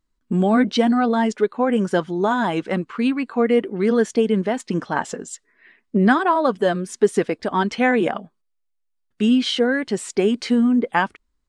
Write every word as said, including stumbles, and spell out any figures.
More generalized recordings of live and pre-recorded real estate investing classes, not all of them specific to Ontario. Be sure to stay tuned after